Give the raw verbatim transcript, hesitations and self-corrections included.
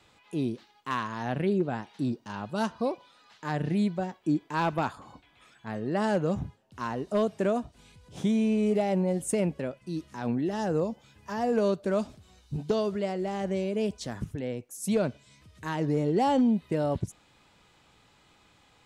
y arriba y abajo, arriba y abajo, al lado, al otro, gira en el centro y a un lado, al otro, doble a la derecha, flexión, adelante,